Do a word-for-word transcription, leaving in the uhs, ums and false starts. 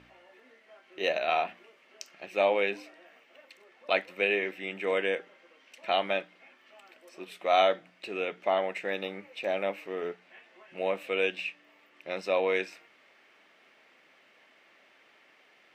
yeah, uh, as always, like the video if you enjoyed it, comment, subscribe to the Primal Training channel for more footage, and as always,